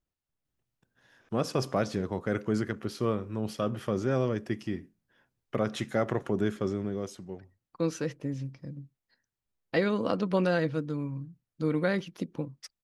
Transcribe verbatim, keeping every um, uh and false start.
Mas faz parte, né? Qualquer coisa que a pessoa não sabe fazer, ela vai ter que praticar para poder fazer um negócio bom. Com certeza, cara. Aí o lado bom da Eva do, do Uruguai é que, tipo,